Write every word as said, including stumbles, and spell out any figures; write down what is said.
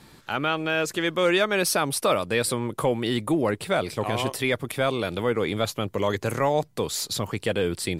Ja, men ska vi börja med det sämsta då? Det som kom igår kväll klockan ja. tjugotre på kvällen. Det var ju då investmentbolaget Ratos som skickade ut sin